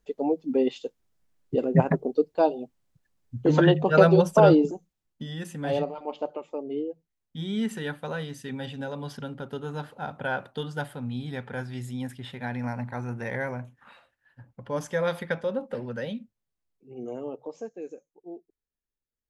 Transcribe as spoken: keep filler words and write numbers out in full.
fica muito besta. E ela guarda com todo carinho. Então, Principalmente imagina porque é ela de outro mostrando. país, né? Isso, Aí ela imagina. vai mostrar pra família. Isso, eu ia falar isso. Imagina ela mostrando para todas para todos da família, para as vizinhas que chegarem lá na casa dela. Aposto que ela fica toda toda, hein? Não, é com certeza. O,